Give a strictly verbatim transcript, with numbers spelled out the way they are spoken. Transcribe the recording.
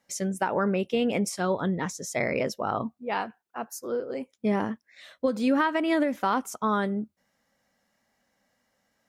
that we're making and so unnecessary as well. Yeah, absolutely. Yeah. Well, do you have any other thoughts on